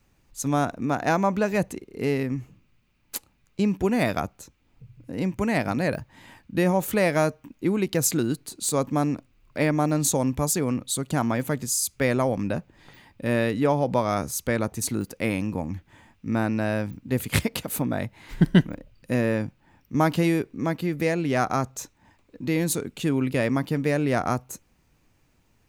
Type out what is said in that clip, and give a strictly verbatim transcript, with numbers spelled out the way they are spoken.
Så man, man, ja, man blir rätt eh, imponerat. Imponerande är det. Det har flera olika slut, så att man, är man en sån person så kan man ju faktiskt spela om det. Eh, jag har bara spelat till slut en gång, men eh, det fick räcka för mig. eh, man, kan ju, man kan ju välja att, det är en så kul grej, man kan välja att